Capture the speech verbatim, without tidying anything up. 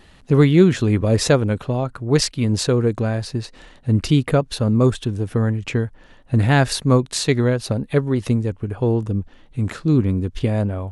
There were usually, by seven o'clock, whiskey and soda glasses and teacups on most of the furniture, and half-smoked cigarettes on everything that would hold them, including the piano.